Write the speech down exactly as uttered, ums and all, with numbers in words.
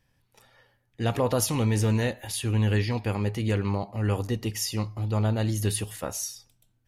L'implantation de maisonnets sur une région permet également leur détection dans l'analyse de surface.